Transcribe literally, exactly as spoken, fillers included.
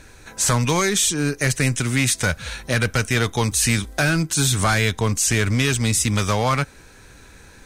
São dois. Esta entrevista era para ter acontecido antes, vai acontecer mesmo em cima da hora.